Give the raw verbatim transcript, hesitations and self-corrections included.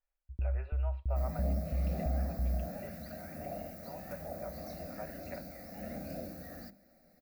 La résonance paramagnétique est pratique et exclut l'existence d'un intermédiaire radical.